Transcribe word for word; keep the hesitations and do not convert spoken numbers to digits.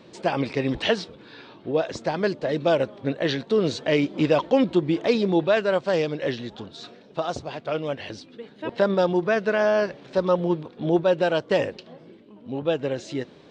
استعمل كلمة حزب، واستعملت عبارة من أجل تونس، أي إذا قمت بأي مبادرة فهي من أجل تونس، فأصبحت عنوان حزب. ثم مبادرة ثم مبادرتان، مبادرة